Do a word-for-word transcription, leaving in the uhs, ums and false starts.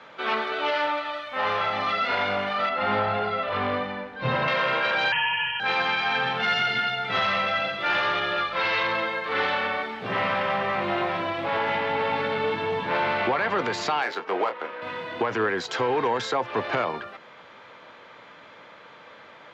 Whatever the size of the weapon, whether it is towed or self-propelled,